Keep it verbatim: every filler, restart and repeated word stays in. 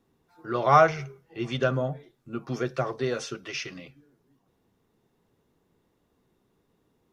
L'orage, évidemment, ne pouvait tarder à se déchaîner.